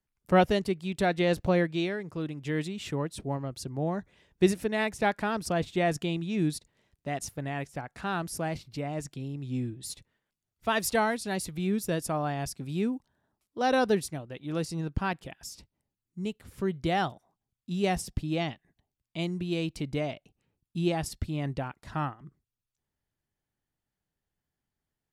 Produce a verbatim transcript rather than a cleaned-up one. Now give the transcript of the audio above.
For authentic Utah Jazz player gear, including jerseys, shorts, warm-ups, and more, visit fanatics.com slash jazzgameused. That's fanatics.com slash jazzgameused. Five stars, nice reviews, that's all I ask of you. Let others know that you're listening to the podcast. Nick Friedel, E S P N, N B A Today, E S P N dot com.